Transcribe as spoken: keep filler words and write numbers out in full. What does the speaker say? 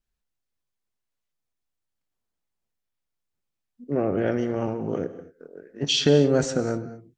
ما يعني ما هو الشاي مثلا.